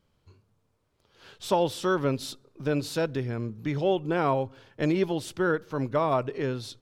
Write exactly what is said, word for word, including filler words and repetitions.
Saul's servants then said to him, "Behold now, an evil spirit from God is